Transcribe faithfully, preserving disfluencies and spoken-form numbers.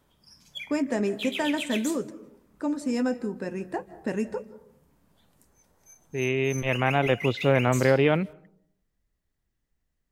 Cuéntame, ¿qué tal la salud? ¿Cómo se llama tu perrita? ¿Perrito? Sí, mi hermana le puso de nombre Orión.